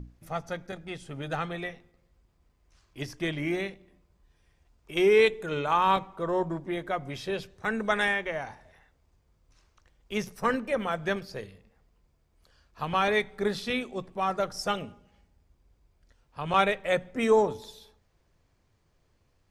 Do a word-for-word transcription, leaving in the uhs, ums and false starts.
Infrastructure की सुविधा मिले, इसके लिए एक लाख करोड़ रुपए का विशेष फंड बनाया गया है। इस फंड के माध्यम से हमारे कृषि उत्पादक संघ, हमारे एफ पी ओज़